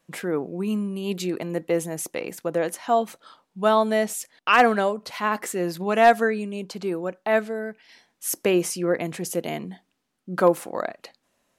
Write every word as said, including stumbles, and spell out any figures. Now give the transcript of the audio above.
true. We need you in the business space, whether it's health, wellness, I don't know, taxes, whatever you need to do, whatever space you are interested in, go for it.